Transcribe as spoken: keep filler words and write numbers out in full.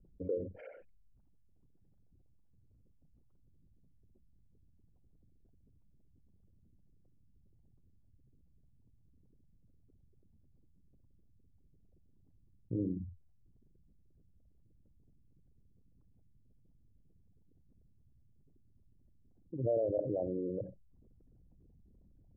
مم. لا لا لا يعني